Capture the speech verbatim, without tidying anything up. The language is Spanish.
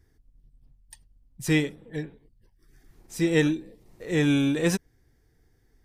Sí, el, sí, el, el, ese